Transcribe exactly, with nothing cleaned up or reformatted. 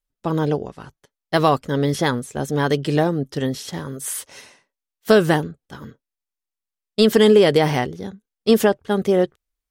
pappan har lovat. Jag vaknar med en känsla som jag hade glömt hur den känns. Förväntan. Inför den lediga helgen. Inför att plantera ut